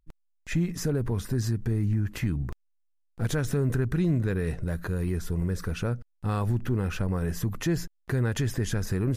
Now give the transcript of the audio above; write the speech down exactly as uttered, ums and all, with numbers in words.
și să le posteze pe YouTube. Această întreprindere, dacă e să o numesc așa, a avut un așa mare succes că în aceste șase luni